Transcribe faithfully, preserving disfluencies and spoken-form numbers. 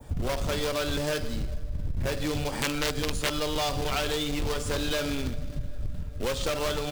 وخير الهدي هدي محمد صلى الله عليه وسلم وشر الأمور